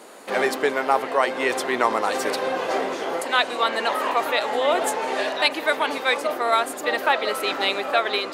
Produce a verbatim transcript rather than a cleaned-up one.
And it's been another great year to be nominated. Tonight we won the Not-for-Profit Award. Thank you for everyone who voted for us. It's been a fabulous evening. We thoroughly enjoyed it.